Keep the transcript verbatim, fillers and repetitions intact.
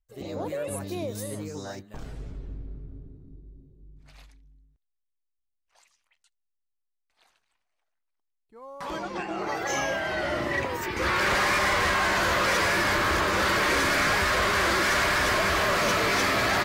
Video. What we are watching this video right now.